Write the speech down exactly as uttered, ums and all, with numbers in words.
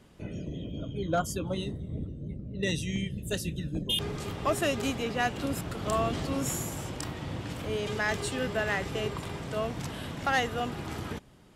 Et là, seulement, il, il injure, il fait ce qu'il veut. Bon. On se dit déjà tous grands, tous et matures dans la tête. Donc, par exemple,